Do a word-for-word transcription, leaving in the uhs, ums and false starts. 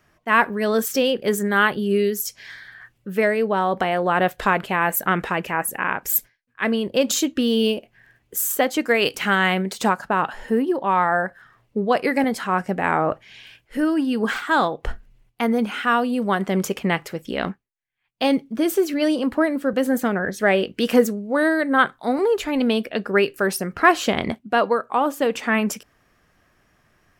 That real estate is not used very well by a lot of podcasts on podcast apps. I mean, it should be such a great time to talk about who you are, what you're going to talk about, who you help, and then how you want them to connect with you. And this is really important for business owners, right? Because we're not only trying to make a great first impression, but we're also trying to